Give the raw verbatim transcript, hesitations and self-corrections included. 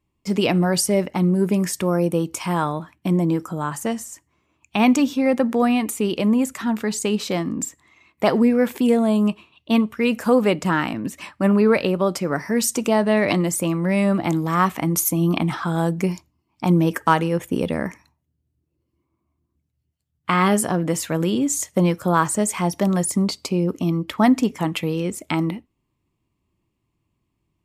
to the immersive and moving story they tell in the new Colossus, and to hear the buoyancy in these conversations that we were feeling in pre-COVID times when we were able to rehearse together in the same room and laugh and sing and hug and make audio theater. As of this release, the new Colossus has been listened to in twenty countries and